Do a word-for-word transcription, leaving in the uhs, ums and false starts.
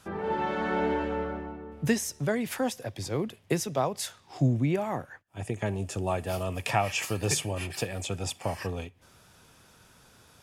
This very first episode is about who we are. I think I need to lie down on the couch for this one to answer this properly.